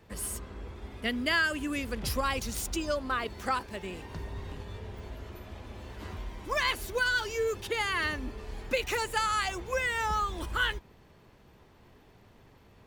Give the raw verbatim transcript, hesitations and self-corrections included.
And now you even try to steal my property. Rest while you can, because I will hunt!